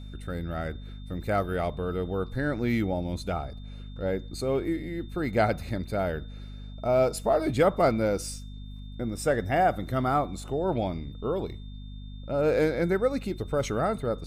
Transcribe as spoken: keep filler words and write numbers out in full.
train ride from Calgary, Alberta, where apparently you almost died, right? So you're pretty goddamn tired. Uh, Sparta jump on this in the second half and come out and score one early. Uh, and, and they really keep the pressure on throughout the